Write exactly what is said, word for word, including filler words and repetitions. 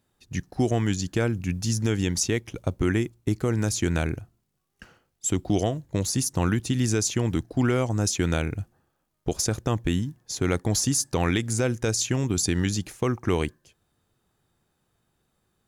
du courant musical du dix-neuvième siècle appelé École nationale. Ce courant consiste en l'utilisation de couleurs nationales. Pour certains pays, cela consiste en l'exaltation de ces musiques folkloriques.